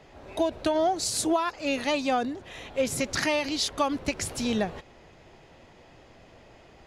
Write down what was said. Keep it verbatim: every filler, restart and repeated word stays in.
Coton, soie et rayon, et c'est très riche comme textile.